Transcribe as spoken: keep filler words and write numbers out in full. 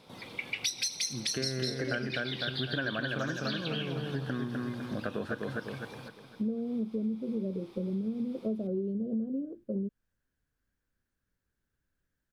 ¿Qué, ¿Qué tal? ¿Qué tal? ¿Estuviste en Alemania solamente? ¿Solamente? ¿O está todo seco? seco, seco? No, fui a muchos lugares. Alemania, o sea, viví en Alemania. Fue mi...